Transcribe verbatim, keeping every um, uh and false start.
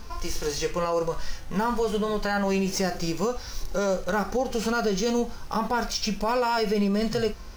optsprezece până la urmă. N-am văzut, domnul Traian, o inițiativă. Raportul suna de genul, am participat la evenimentele